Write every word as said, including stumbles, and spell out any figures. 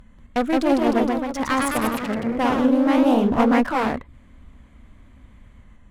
Every day I went to ask after her without needing my name or my card.